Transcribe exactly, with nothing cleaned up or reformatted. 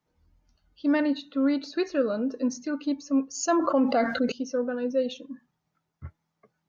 He managed to reach Switzerland and still keep some, some contact with his organization.